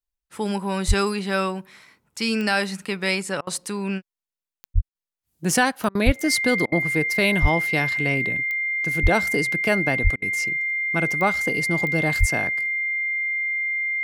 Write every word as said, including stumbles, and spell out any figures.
Ik voel me gewoon sowieso tienduizend keer beter als toen. De zaak van Meerte speelde ongeveer twee komma vijf jaar geleden. De verdachte is bekend bij de politie, maar het wachten is nog op de rechtszaak.